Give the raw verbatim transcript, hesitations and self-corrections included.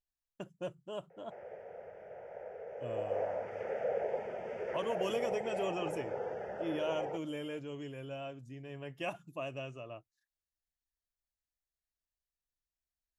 और वो बोलेगा देखना जोर जोर से कि यार तू ले ले जो भी ले ले, अब जीने में क्या फायदा है साला।